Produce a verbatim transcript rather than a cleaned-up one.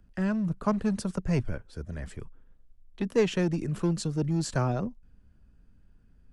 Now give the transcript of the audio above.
"And the contents of the paper," said the nephew. "Did they show the influence of the new style?"